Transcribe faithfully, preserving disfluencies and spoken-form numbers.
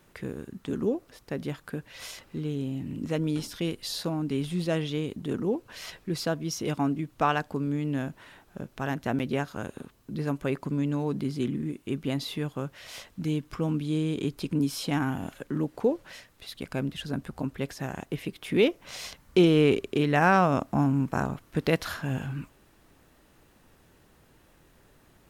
que de l'eau, c'est-à-dire que les administrés sont des usagers de l'eau. Le service est rendu par la commune, euh, par l'intermédiaire euh, des employés communaux, des élus et bien sûr euh, des plombiers et techniciens euh, locaux, puisqu'il y a quand même des choses un peu complexes à effectuer. Et, et là, on va peut-être... Euh,